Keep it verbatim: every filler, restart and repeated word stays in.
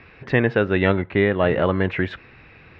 Tennis as a younger kid, like elementary school.